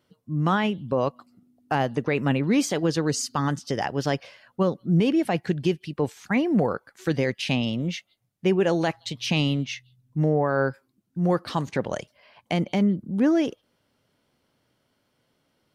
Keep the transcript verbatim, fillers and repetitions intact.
my book, uh, The Great Money Reset, was a response to that. It was like, well, maybe if I could give people framework for their change, they would elect to change more, more comfortably. And, and really,